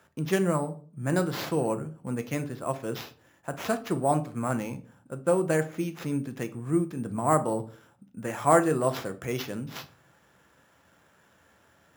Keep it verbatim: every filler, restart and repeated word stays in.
In general, men of the sword, when they came to his office, had such a want of money that though their feet seemed to take root in the marble, they hardly lost their patience.